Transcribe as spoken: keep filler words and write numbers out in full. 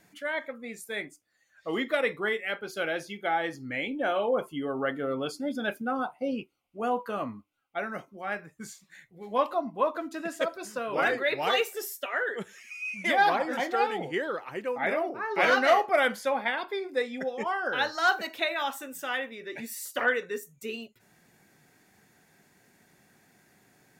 track of these things. Uh, we've got a great episode, as you guys may know if you are regular listeners, and if not, hey, welcome. I don't know why this. Welcome, welcome to this episode. What a great why? place to start. Yeah, why you're starting here? I don't know. I don't, I I don't know, it. but I'm so happy that you are. I love the chaos inside of you that you started this deep.